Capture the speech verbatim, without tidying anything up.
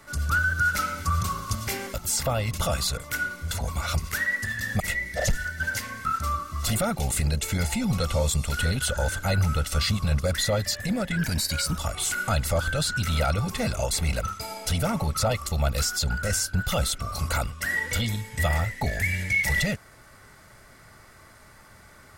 Zwei Preise vormachen. Trivago findet für vierhunderttausend Hotels auf hundert verschiedenen Websites immer den günstigsten Preis. Einfach das ideale Hotel auswählen. Trivago zeigt, wo man es zum besten Preis buchen kann. Trivago. Hotel.